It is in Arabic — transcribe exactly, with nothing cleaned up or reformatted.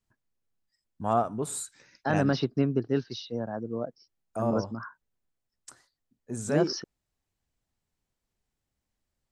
ما بص انا يعني. ماشي اتنين بالليل في الشارع دلوقتي لما اه. بسمعها. ازاي؟ نفس